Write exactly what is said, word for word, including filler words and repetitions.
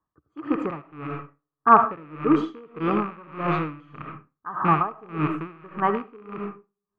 Психотерапевт, автор и ведущая тренингов для женщин, основательница и вдохновительница